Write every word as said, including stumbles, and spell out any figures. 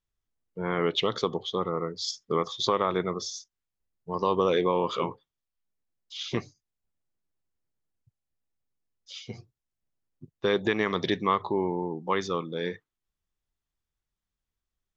ما بقتش مكسب وخسارة يا ريس، ده بقت خسارة علينا بس. الموضوع بدأ يبوخ أوي. ده الدنيا مدريد معاكو بايظة ولا إيه؟